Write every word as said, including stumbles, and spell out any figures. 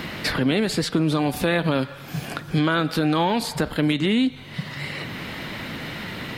Exprimer, mais c'est ce que nous allons faire maintenant, cet après-midi.